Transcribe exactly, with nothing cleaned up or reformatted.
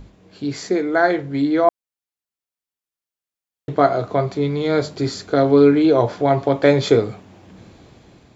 He said life beyond but a continuous discovery of one potential